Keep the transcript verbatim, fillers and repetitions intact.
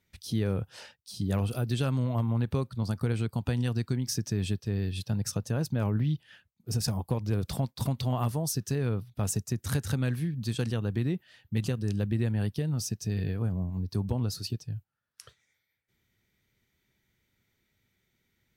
qui euh, qui alors ah, déjà à mon à mon époque dans un collège de campagne lire des comics, c'était j'étais j'étais un extraterrestre, mais alors lui ça c'est encore de trente trente ans avant, c'était euh, enfin c'était très très mal vu déjà de lire de la B D, mais de lire de la B D américaine, c'était ouais, on était au banc de la société.